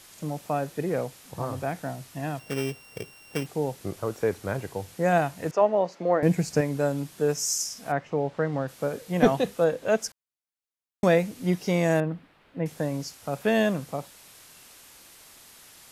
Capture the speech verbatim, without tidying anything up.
Sim oh five video wow. on the background. Yeah, pretty, pretty cool. I would say it's magical. Yeah, it's almost more interesting than this actual framework, but you know, but that's anyway. You can make things puff in and puff